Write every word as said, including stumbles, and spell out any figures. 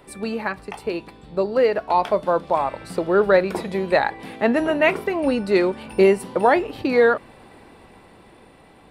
So we have to take the lid off of our bottle. So we're ready to do that. And then the next thing we do is right here